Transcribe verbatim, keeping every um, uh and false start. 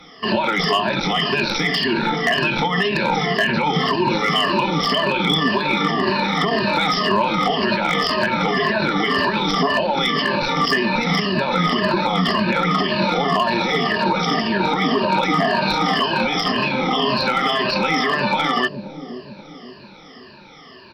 Water slides like this fix you, and the tornado, and go cooler in our Lone Star Lagoon wave. Go faster on Poltergeist, and go together with thrills for all ages. Save fifteen dollars with coupons from Dairy Queen, or buy an egg and the rest of the year free with a play pass. Don't miss many Lone Star Nights, laser and fireworks.